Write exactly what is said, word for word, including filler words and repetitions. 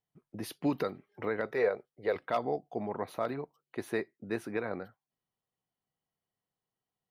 Disputan, regatean, y al cabo como rosario que se desgrana.